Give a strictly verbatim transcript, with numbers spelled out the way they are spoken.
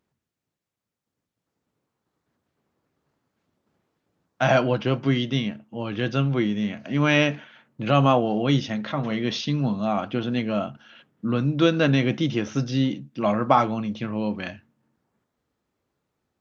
哎，我觉得不一定，我觉得真不一定，因为你知道吗？我我以前看过一个新闻啊，就是那个伦敦的那个地铁司机老是罢工，你听说过没？